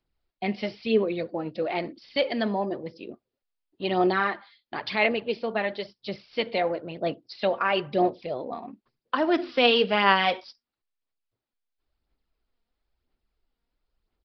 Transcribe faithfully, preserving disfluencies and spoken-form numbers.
and to see what you're going through and sit in the moment with you, you know, not, not try to make me feel better. Just, just sit there with me. Like, so I don't feel alone. I would say that